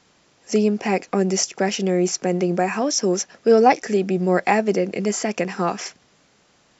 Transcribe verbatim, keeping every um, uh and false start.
the impact on discretionary spending by households will likely be more evident in the second half